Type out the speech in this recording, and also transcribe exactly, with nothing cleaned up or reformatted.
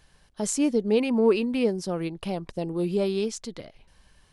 I see that many more Indians are in camp than were here yesterday.